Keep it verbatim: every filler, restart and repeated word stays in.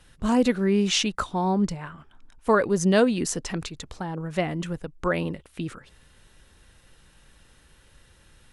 By degrees she calmed down, for it was no use attempting to plan revenge with a brain at fever heat.